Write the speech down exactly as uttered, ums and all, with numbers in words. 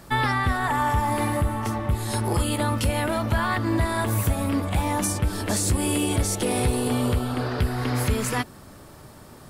We don't care about nothing else. A sweet escape feels like